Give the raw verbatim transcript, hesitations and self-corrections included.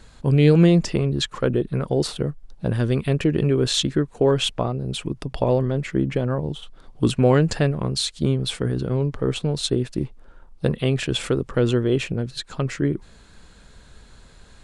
O'Neill maintained his credit in Ulster, and having entered into a secret correspondence with the parliamentary generals, was more intent on schemes for his own personal safety than anxious for the preservation of his country.